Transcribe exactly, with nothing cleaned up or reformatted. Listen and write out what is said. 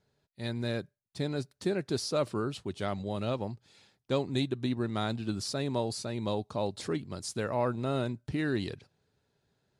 and that tinnitus sufferers, which I'm one of them, don't need to be reminded of the same old, same old cold treatments. There are none, period.